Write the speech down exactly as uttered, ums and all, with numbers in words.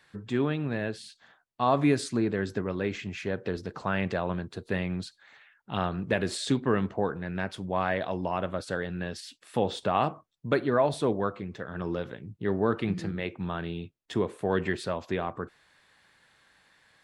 Doing this, obviously there's the relationship, there's the client element to things um, that is super important. And that's why a lot of us are in this full stop, but you're also working to earn a living. You're working mm-hmm. to make money, to afford yourself the opportunity.